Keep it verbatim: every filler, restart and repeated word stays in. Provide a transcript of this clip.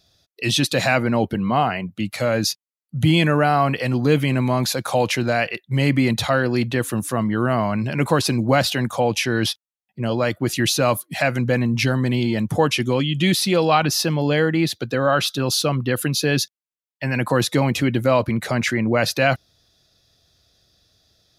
is just to have an open mind, because being around and living amongst a culture that may be entirely different from your own. And of course, in Western cultures, you know, like with yourself, having been in Germany and Portugal, you do see a lot of similarities, but there are still some differences. And then, of course, going to a developing country in West Africa,